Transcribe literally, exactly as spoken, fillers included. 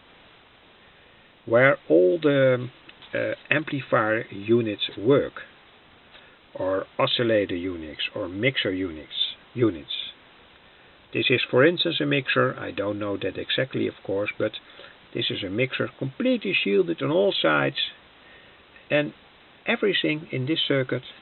Where all the uh, amplifier units work, or oscillator units, or mixer units, units. This is, for instance, a mixer. I don't know that exactly, of course, but this is a mixer completely shielded on all sides, and everything in this circuit